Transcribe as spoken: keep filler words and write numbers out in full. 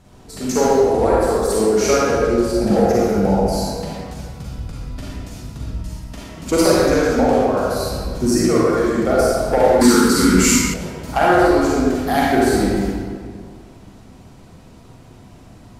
Control the light source over sharp edges and ultra-thin walls. Just like injection molding works, the ZEVO gives you best quality finish, high resolution, accuracy,